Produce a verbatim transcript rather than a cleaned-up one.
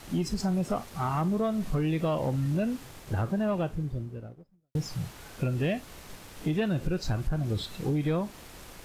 이 세상에서 아무런 권리가 없는 나그네와 같은 존재라고 생각했습니다. 그런데 이제는 그렇지 않다는 것이죠. 오히려